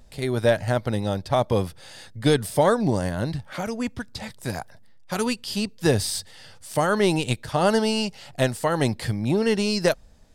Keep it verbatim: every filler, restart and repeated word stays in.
Okay, with that happening on top of good farmland, how do we protect that? How do we keep this farming economy and farming community that